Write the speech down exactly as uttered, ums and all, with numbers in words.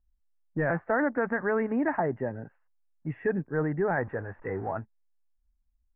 Yeah. A startup doesn't really need a hygienist. You shouldn't really do a hygienist day one.